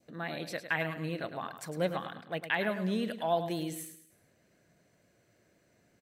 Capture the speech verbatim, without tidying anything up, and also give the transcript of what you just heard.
my age that I don't need a lot to live on. Like, I don't need all these